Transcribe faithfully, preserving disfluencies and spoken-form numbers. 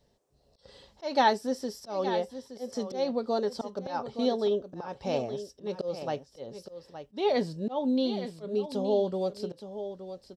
Hey guys, this is Sonia, hey guys, this is and Sonia. Today we're going to talk about healing talk about my past, healing and it goes, like this. it goes like this. There is no need for me to hold on to the, to hold on to